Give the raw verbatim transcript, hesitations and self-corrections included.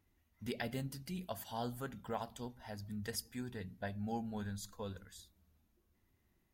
The identity of Halvard Grotop has been disputed by more modern scholars.